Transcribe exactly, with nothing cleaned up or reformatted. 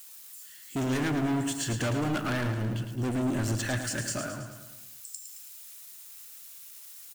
He later moved to Dublin, Ireland, living as a tax exile.